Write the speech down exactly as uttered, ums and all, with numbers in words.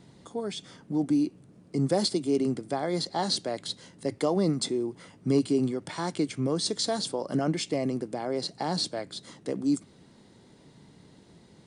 course, we'll be investigating the various aspects that go into making your package most successful and understanding the various aspects that we've